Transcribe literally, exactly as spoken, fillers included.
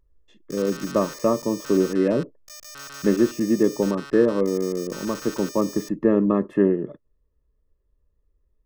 euh, du Barça contre le Real. Mais j'ai suivi des commentaires, euh, on m'a fait comprendre que c'était un match euh,